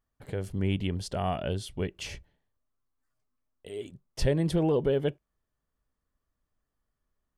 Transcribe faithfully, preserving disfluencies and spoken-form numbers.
of medium starters, which it turned into a little bit of a